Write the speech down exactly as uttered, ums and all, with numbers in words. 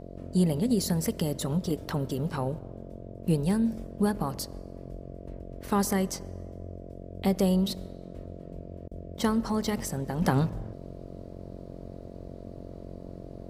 二零一二信息嘅總結同檢討。原因 Webbot、Farsight、Ed Dames、John Paul Jackson 等等。